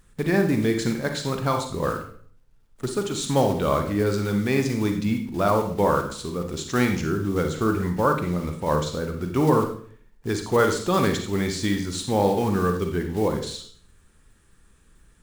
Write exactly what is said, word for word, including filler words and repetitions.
And Andy makes an excellent house guard. For such a small dog, he has an amazingly deep, loud bark, so that the stranger, who has heard him barking on the far side of the door, is quite astonished when he sees the small owner of the big voice.